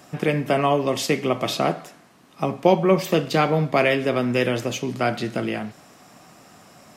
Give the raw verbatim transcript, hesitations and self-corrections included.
trenta-nou del segle passat, el poble hostatjava un parell de banderes de soldats italians.